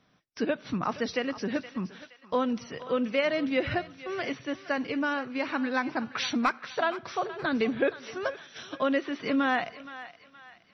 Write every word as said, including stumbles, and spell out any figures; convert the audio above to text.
zu hüpfen, auf der Stelle zu hüpfen. Und, und während wir hüpfen, ist es dann immer, wir haben langsam Geschmack dran gefunden an dem Hüpfen. Und es ist immer